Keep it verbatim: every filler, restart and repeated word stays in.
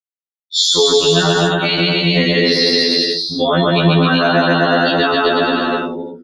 Sonia is born in Manila,